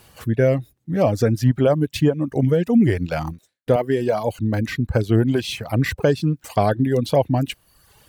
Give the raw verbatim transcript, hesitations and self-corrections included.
wieder ja, sensibler mit Tieren und Umwelt umgehen lernen. Da wir ja auch Menschen persönlich ansprechen, fragen die uns auch manchmal,